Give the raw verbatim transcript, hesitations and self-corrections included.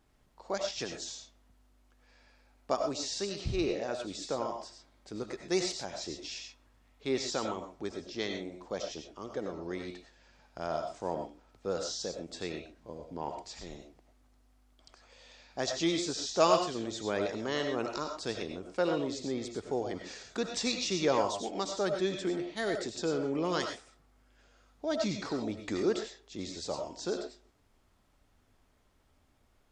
questions. But we see here, as we start to look at this passage, here's someone with a genuine question. I'm going to read uh, from verse seventeen of Mark ten. As Jesus started on his way, a man ran up to him and fell on his knees before him. "Good teacher," he asked, "what must I do to inherit eternal life?" "Why do you call me good?" Jesus answered.